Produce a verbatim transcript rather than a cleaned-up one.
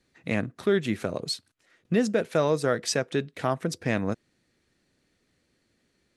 and Clergy Fellows. Nisbet Fellows are accepted conference panelists